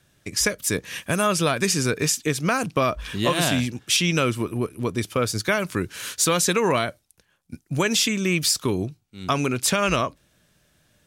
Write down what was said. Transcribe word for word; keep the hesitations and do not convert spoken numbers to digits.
accept it. And I was like, this is a, it's, it's mad, but yeah. obviously she knows what, what, what this person's going through. So I said, all right, when she leaves school, mm. I'm going to turn up